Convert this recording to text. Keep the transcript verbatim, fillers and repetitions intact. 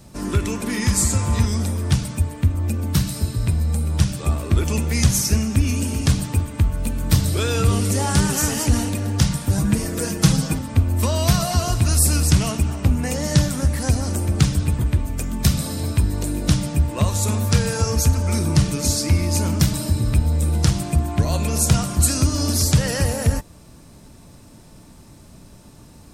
Little piece of you, a little piece in me will die. This is not a miracle, for this is not a miracle. Blossom fails to bloom the season, promise not to stay.